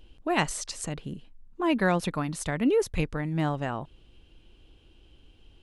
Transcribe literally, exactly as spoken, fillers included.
"West," said he, "my girls are going to start a newspaper in Millville."